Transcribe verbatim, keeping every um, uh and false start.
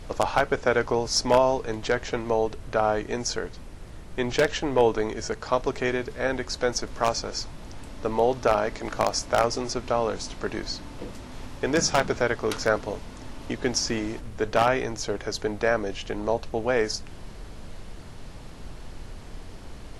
of a hypothetical small injection mold die insert. Injection molding is a complicated and expensive process. The mold die can cost thousands of dollars to produce. In this hypothetical example, you can see the die insert has been damaged in multiple ways.